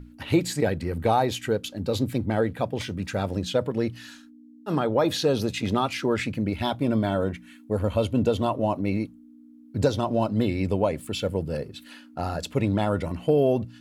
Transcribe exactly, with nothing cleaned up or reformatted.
hates the idea of guys' trips and doesn't think married couples should be traveling separately. And my wife says that she's not sure she can be happy in a marriage where her husband does not want me, does not want me, the wife, for several days. Uh, it's putting marriage on hold.